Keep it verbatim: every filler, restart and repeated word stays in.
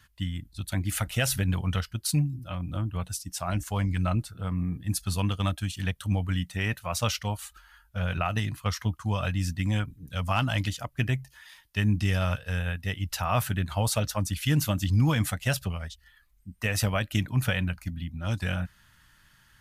die sozusagen die Verkehrswende unterstützen. Ähm, ne, du hattest die Zahlen vorhin genannt, ähm, insbesondere natürlich Elektromobilität, Wasserstoff, äh, Ladeinfrastruktur, all diese Dinge äh, waren eigentlich abgedeckt, denn der äh, der Etat für den Haushalt zwanzig vierundzwanzig nur im Verkehrsbereich, der ist ja weitgehend unverändert geblieben. Ne? Der